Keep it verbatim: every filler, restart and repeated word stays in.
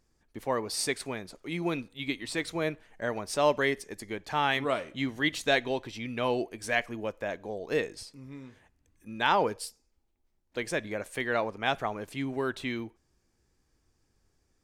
Before it was six wins. You win, you get your sixth win. Everyone celebrates. It's a good time. Right. You've reached that goal because you know exactly what that goal is. Mm-hmm. Now it's, like I said, you got to figure it out with the math problem. If you were to